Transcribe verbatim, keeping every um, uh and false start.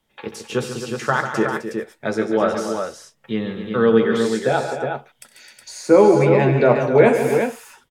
It's just as attractive as it was in an earlier step. So we end up with